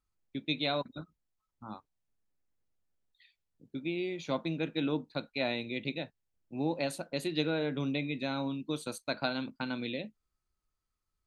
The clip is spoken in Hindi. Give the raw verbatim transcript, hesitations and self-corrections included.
क्योंकि क्या होगा। हाँ, क्योंकि शॉपिंग करके लोग थक के आएंगे, ठीक है। वो ऐसा ऐसी जगह ढूंढेंगे जहाँ उनको सस्ता खाना खाना मिले,